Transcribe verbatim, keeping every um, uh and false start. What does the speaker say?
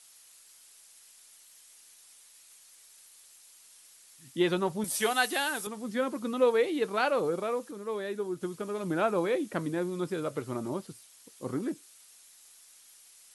Y eso no funciona ya, eso no funciona porque uno lo ve y es raro, es raro que uno lo vea y lo esté buscando con la mirada, lo ve y camina uno hacia esa persona, no, eso es horrible.